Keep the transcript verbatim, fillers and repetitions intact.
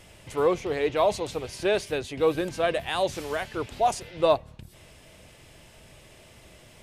For Oosterhuis, also some assists as she goes inside to Allison Recker, plus the